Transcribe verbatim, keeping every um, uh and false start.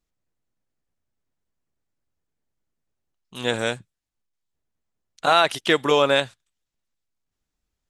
Aham. Ah, que quebrou, né?